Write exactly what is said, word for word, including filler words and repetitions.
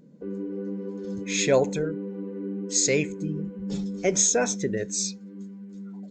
shelter, safety, and sustenance